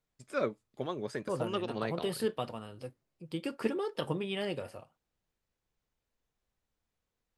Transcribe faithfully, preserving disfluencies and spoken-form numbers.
実はごまんごせんってそんなそうだね。こともないかもね。なんか本当にスーパーとかなんだ。結局車あったらコンビニいらないからさ。